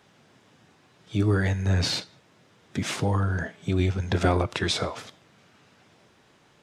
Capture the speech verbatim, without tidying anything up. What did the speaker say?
You were in this before you even developed yourself.